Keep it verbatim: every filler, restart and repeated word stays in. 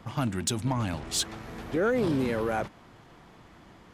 hundreds of miles. During the eruption,